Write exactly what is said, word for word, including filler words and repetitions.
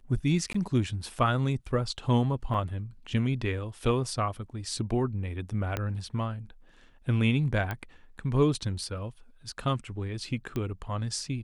With these conclusions finally thrust home upon him, Jimmie Dale philosophically subordinated the matter in his mind, and leaning back, composed himself as comfortably as he could upon his seat.